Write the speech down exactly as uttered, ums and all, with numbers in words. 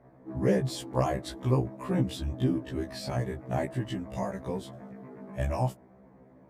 Red sprites glow crimson due to excited nitrogen particles, and off